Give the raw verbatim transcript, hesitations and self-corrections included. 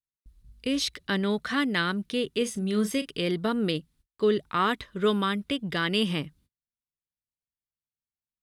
इश्क अनोखा नाम के इस म्यूज़िक एल्बम में कुल आठ रोमांटिक गाने हैं।